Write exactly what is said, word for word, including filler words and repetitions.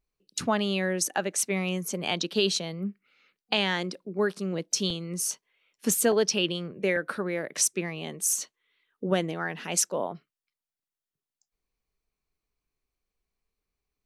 twenty years of experience in education and working with teens, facilitating their career experience when they were in high school.